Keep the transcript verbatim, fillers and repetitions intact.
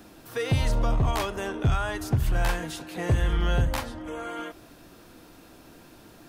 Faced by all the lights and flashy cameras.